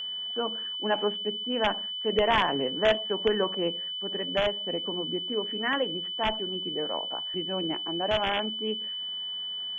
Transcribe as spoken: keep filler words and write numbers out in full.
una prospettiva federale verso quello che potrebbe essere come obiettivo finale gli Stati Uniti d'Europa. Bisogna andare avanti